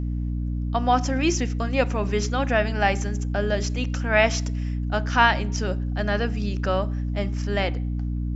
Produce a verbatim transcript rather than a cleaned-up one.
A motorist with only a provisional driving licence allegedly crashed a car into another vehicle and fled.